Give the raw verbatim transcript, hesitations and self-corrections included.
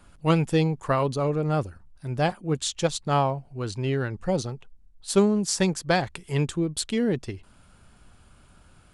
One thing crowds out another, and that which just now was near and present soon sinks back into obscurity.